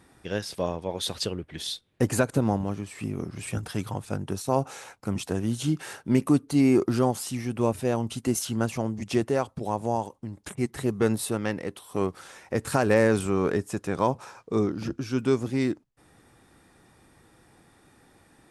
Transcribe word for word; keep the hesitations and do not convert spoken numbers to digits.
Grèce va, va ressortir le plus. Exactement, moi je suis, euh, je suis un très grand fan de ça, comme je t'avais dit. Mais côté, genre, si je dois faire une petite estimation budgétaire pour avoir une très très bonne semaine, être, euh, être à l'aise, euh, et cetera, euh, je, je devrais